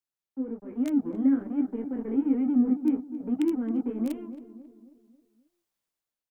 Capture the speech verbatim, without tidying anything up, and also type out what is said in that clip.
ஒரு வழியா எல்லா அரியர் பேப்பர்களையும் எழுதி முடிச்சு டிகிரி வாங்கிட்டேனே.